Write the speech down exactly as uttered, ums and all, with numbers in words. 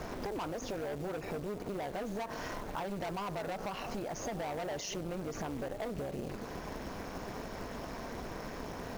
تم مصر لعبور الحدود إلى غزة عند معبر رفح في السابع والعشرين من ديسمبر الجاري.